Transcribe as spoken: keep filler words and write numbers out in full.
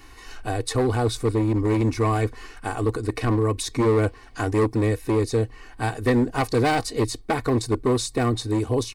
uh, Toll House for the Marine Drive, uh, a look at the Camera Obscura and the Open Air Theatre. Uh, then after that, it's back onto the bus down to the Horse